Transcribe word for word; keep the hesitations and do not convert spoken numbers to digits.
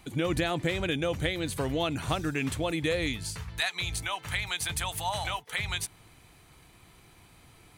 With no down payment and no payments for one hundred twenty days. That means no payments until fall. No payments